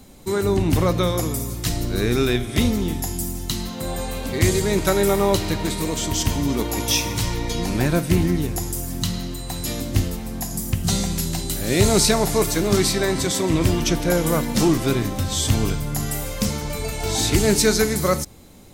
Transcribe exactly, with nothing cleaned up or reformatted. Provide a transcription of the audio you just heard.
L'ombrador delle vigne che diventa nella notte questo rosso scuro che ci meraviglia. E non siamo forse noi silenzio, sonno, luce, terra, polvere, sole, silenziose vibrazioni.